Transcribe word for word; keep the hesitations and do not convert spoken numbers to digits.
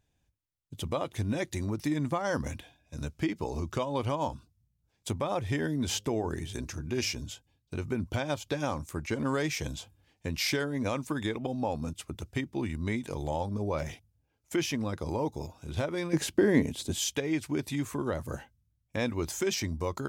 It's about connecting with the environment and the people who call it home. It's about hearing the stories and traditions that have been passed down for generations and sharing unforgettable moments with the people you meet along the way. Fishing like a local is having an experience that stays with you forever. And with Fishing Booker,